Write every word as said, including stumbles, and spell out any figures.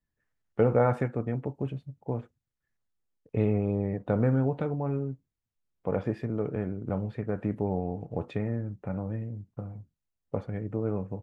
pero cada cierto tiempo escucho esas cosas. Eh, también me gusta como el, por así decirlo, el- la música tipo ochenta noventa, pasajes de los dos.